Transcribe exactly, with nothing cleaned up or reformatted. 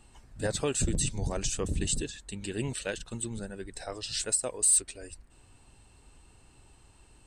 Berthold fühlt sich moralisch verpflichtet, den geringen Fleischkonsum seiner vegetarischen Schwester auszugleichen.